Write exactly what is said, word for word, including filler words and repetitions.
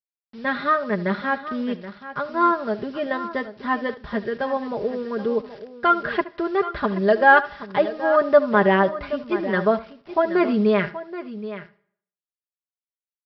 ꯅꯍꯥꯛꯅ ꯅꯍꯥꯛꯀꯤ ꯑꯉꯥꯡ ꯑꯗꯨꯒꯤ ꯂꯝꯆꯠ ꯁꯥꯖꯠ ꯐꯖꯗꯕ ꯃꯑꯣꯡ ꯑꯗꯨ ꯀꯟꯈꯠꯇꯨꯅ ꯊꯝꯂꯒ ꯑꯩꯉꯣꯟꯗ ꯃꯔꯥꯜ ꯊꯩꯖꯤꯟꯅꯕ ꯍꯣꯠꯅꯔꯤꯅꯦ꯫